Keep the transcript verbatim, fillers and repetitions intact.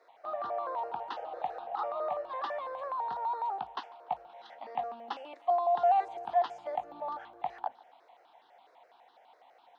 And no need for words, it's just more.